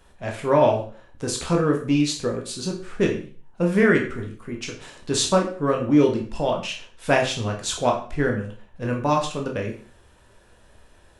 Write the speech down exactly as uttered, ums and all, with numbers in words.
After all, this cutter of bees' throats is a pretty, a very pretty creature, despite her unwieldy paunch, fashioned like a squat pyramid and embossed on the bait.